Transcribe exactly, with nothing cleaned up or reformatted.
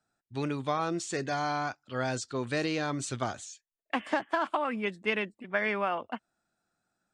Bunu vam seda razgoveriam s vas. Oh, you did it very well.